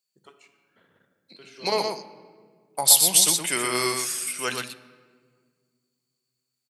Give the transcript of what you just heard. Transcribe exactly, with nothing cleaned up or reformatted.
Moi, en ce moment, je t'avoue que je joue à League